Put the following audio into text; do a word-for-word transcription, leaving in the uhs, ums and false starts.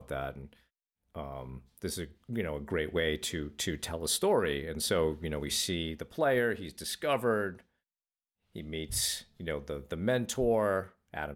that. And um, this is, you know, a great way to to tell a story. And so, you know, we see the player, he's discovered, he meets, you know, the the mentor, Adam